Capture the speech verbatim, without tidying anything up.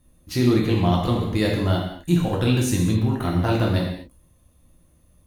ആഴ്ചയിൽ ഒരിക്കൽ മാത്രം വൃത്തിയാക്കുന്ന ഈ ഹോട്ടലിന്റെ സ്വിമ്മിംഗ് പൂൾ കണ്ടാൽ തന്നെ